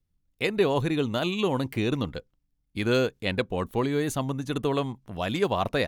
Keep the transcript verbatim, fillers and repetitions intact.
എന്റെ ഓഹരികൾ നല്ലോണം കേറുന്നുണ്ട്! ഇത് എന്റെ പോട്ട്ഫോളിയോയെ സംബന്ധിച്ചിടത്തോളം വലിയ വാർത്തയാ.